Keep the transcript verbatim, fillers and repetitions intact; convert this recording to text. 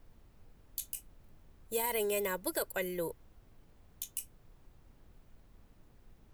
Yaron yana buga ƙwallo.